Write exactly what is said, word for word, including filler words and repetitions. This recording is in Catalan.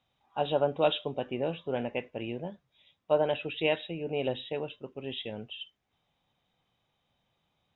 Els eventuals competidors, durant aquest període, poden associar-se i unir les seues proposicions.